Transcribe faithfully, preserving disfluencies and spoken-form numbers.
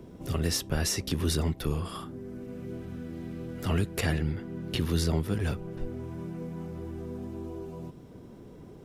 dans l'espace qui vous entoure, dans le calme qui vous enveloppe.